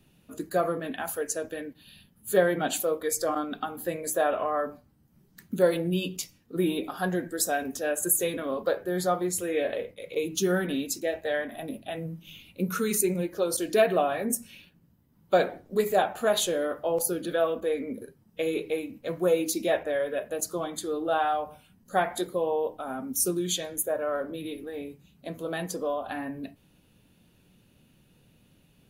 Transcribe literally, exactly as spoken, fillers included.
The government efforts have been very much focused on, on things that are very neatly one hundred percent uh, sustainable, but there's obviously a, a journey to get there, and, and, and increasingly closer deadlines. But with that pressure, also developing a, a, a way to get there that, that's going to allow practical um, solutions that are immediately implementable and